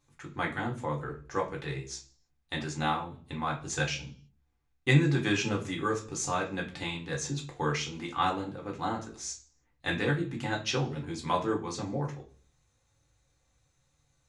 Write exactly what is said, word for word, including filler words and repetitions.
took my grandfather Dropidates, and is now in my possession. In the division of the earth Poseidon obtained as his portion the island of Atlantis, and there he begat children whose mother was a mortal.